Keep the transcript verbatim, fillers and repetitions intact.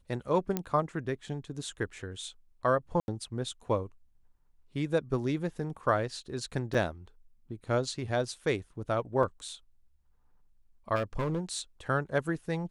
in open contradiction to the Scriptures, our opponents misquote, "He that believeth in Christ is condemned, because he has faith without works." Our opponents turn everything